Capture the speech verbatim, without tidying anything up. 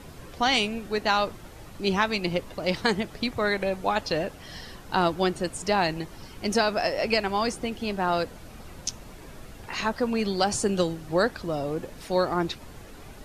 playing without me having to hit play on it. People are going to watch it uh, once it's done. And so, I've, again, I'm always thinking about how can we lessen the workload for entrepreneurs